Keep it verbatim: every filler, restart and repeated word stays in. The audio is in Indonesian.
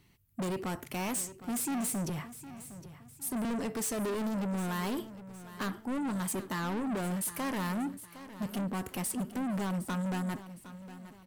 dari podcast Misi di Senja. Sebelum episode ini dimulai, aku mau ngasih tahu bahwa sekarang bikin podcast itu gampang banget.